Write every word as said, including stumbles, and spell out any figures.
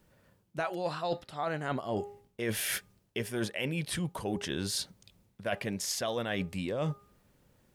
that will help Tottenham out. If if there's any two coaches that can sell an idea